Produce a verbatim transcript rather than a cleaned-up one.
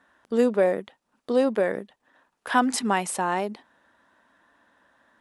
Bluebird, bluebird, come to my side.